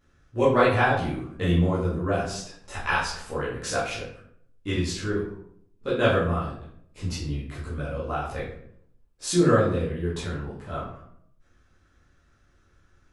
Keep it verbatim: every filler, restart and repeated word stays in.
What right have you, any more than the rest, to ask for an exception? It is true. But never mind, continued Cucumetto, laughing. Sooner or later your turn will come.